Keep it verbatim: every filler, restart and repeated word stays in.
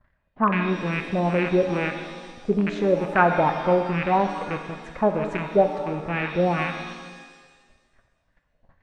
How moving small they get look. To be sure, beside that bulging basket with its cover suggestively tied down.